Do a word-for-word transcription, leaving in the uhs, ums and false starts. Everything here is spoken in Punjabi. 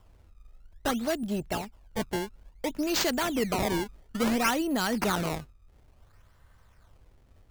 ਭਗਵਦ ਗੀਤਾ ਅਤੇ ਉਪਨਿਸ਼ਦਾਂ ਦੇ ਬਾਰੇ ਗਹਿਰਾਈ ਨਾਲ ਜਾਣੋ।